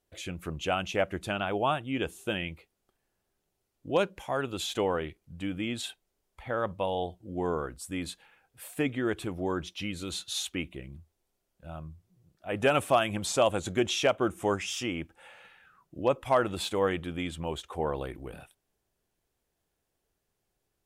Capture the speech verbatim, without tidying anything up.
section from John chapter ten, I want you to think, what part of the story do these parable words, these figurative words Jesus speaking, um, identifying himself as a good shepherd for sheep, what part of the story do these most correlate with?